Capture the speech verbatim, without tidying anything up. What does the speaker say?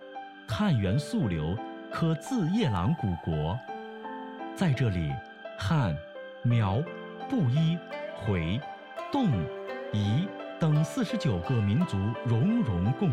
汉元素流可自夜郎古国。在这里，汉、苗、布依、回、侗、彝等四十九个民族融融共